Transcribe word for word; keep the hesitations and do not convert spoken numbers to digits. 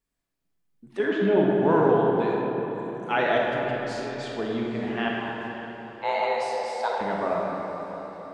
There's no world that I I think exists where you can have and this is something about